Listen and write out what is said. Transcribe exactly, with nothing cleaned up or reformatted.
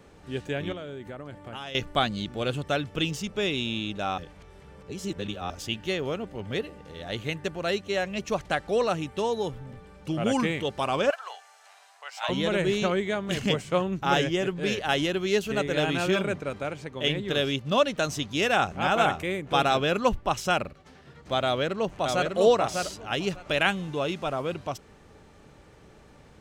Y este año y, la dedicaron a España. A España, y por eso está el Príncipe y la... Así que, bueno, pues mire, hay gente por ahí que han hecho hasta colas y todo, tumulto para, para verlo. Pues ayer hombre, vi, oígame, pues hombre. Ayer vi, ayer vi eso en la televisión. De retratarse con Entrevist, ellos. No, ni tan siquiera, ah, nada. ¿Para qué, para verlos pasar, para verlos pasar para verlos horas, pasar, ahí esperando ahí para ver pasar.